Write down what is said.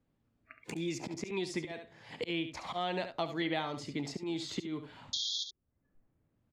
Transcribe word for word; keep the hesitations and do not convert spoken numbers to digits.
He continues to get a ton of rebounds. He continues to